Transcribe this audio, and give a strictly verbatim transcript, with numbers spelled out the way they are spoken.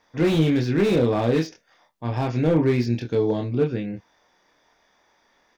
dream is realized, I'll have no reason to go on living.